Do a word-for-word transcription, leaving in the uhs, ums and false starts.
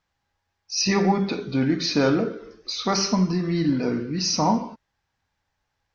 six route de Luxeuil, soixante-dix mille huit cents